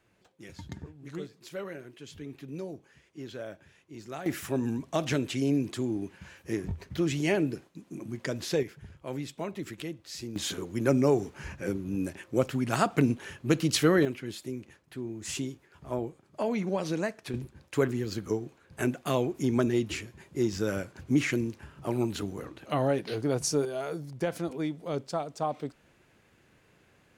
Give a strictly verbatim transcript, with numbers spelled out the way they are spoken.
Yes, because it's very interesting to know his uh, his life from Argentine to uh, to the end, we can say, of his pontificate, since uh, we don't know um, what will happen. But it's very interesting to see how how he was elected twelve years ago and how he managed his uh, mission around the world. All right, that's uh, definitely a to- topic.